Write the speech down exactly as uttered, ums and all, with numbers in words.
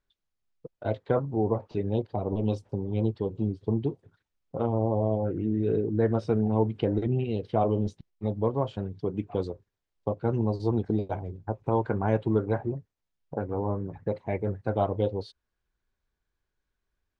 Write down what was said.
اركب ورحت هناك، عربيه مستنياني توديني الفندق. آه لا مثلا هو بيكلمني في عربيه مستنياك بره عشان توديك كذا. فكان منظم لي كل حاجه، حتى هو كان معايا طول الرحله، اللي هو محتاج حاجه، محتاج عربيه توصل.